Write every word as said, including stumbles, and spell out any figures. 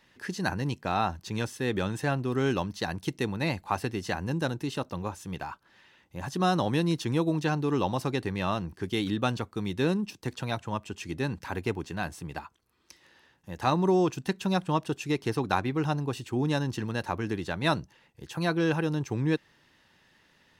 크진 않으니까 증여세 면세 한도를 넘지 않기 때문에 과세되지 않는다는 뜻이었던 것 같습니다. 하지만 엄연히 증여공제 한도를 넘어서게 되면 그게 일반 적금이든 주택청약종합저축이든 다르게 보지는 않습니다. 다음으로 주택청약종합저축에 계속 납입을 하는 것이 좋으냐는 질문에 답을 드리자면 청약을 하려는 종류에